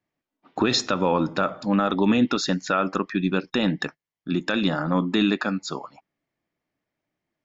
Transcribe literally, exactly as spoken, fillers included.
Questa volta un argomento senz'altro più divertente: l'italiano delle canzoni.